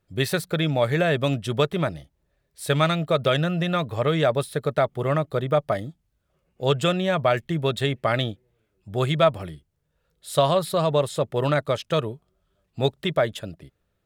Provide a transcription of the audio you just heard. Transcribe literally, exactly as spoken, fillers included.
ବିଶେଷକରି ମହିଳା ଏବଂ ଯୁବତୀମାନେ ସେମାନଙ୍କ ଦୈନନ୍ଦିନ ଘରୋଇ ଆବଶ୍ୟକତା ପୂରଣ କରିବା ପାଇଁ ଓଜନିଆ ବାଲ୍ଟି ବୋଝେଇ ପାଣି ବୋହିବା ଭଳି ଶହ ଶହ ବର୍ଷ ପୁରୁଣା କଷ୍ଟରୁ ମୁକ୍ତି ପାଇଛନ୍ତି ।